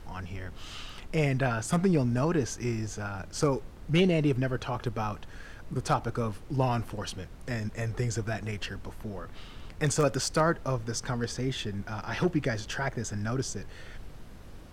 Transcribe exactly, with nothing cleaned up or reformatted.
on here. And uh, something you'll notice is, uh, so me and Andy have never talked about the topic of law enforcement and, and things of that nature before. And so at the start of this conversation, uh, I hope you guys track this and notice it.